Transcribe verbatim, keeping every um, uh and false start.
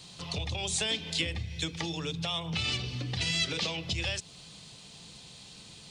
Quand on s'inquiète pour le temps, le temps qui reste.